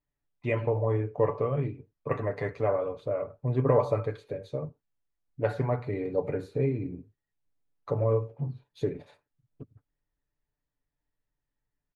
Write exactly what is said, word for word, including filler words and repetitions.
tiempo muy corto y porque me quedé clavado. O sea, un libro bastante extenso. Lástima que lo presté y como, sí.